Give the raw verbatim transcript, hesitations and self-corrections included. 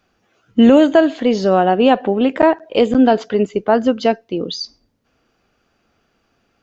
L'ús del frisó a la via pública és un dels principals objectius.